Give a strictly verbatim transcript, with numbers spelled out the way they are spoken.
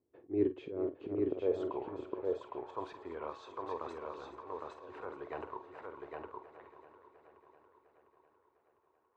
Mircea, Mircea, Fresco, som citeras från några ställen i föreliggande bok.